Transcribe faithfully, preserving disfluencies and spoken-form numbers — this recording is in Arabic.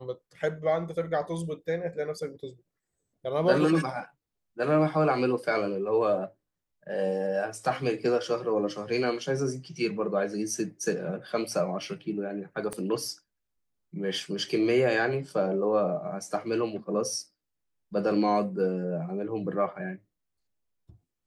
لما تحب بقى انت ترجع تظبط تاني هتلاقي نفسك بتظبط. يعني انا ده اللي برضه انا بح... ده اللي انا بحاول اعمله فعلا، اللي هو آه، هستحمل كده شهر ولا شهرين. انا مش عايز ازيد كتير برضو، عايز ازيد ست ست- خمسة او عشرة كيلو، يعني حاجة في النص، مش مش كمية يعني. فاللي هو هستحملهم وخلاص، بدل ما اقعد آه، اعملهم بالراحة يعني.